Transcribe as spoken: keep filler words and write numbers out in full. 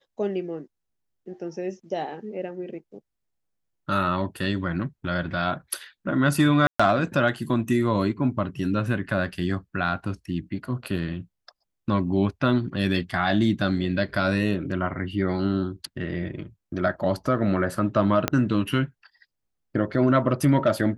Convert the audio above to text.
con limón. Entonces ya era muy rico. Ah, ok, bueno, la verdad, para mí ha sido un agrado estar aquí contigo hoy compartiendo acerca de aquellos platos típicos que nos gustan eh, de Cali y también de acá de, de la región eh, de la costa, como la de Santa Marta. Entonces, creo que en una próxima ocasión